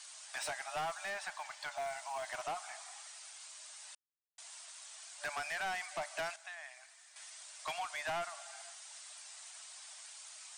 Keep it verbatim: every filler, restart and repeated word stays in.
Desagradable se convirtió en algo agradable. De manera impactante, ¿cómo olvidar